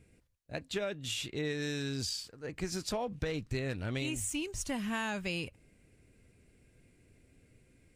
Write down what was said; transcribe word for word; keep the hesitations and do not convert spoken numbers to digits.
That judge is, because it's all baked in. I mean, he seems to have a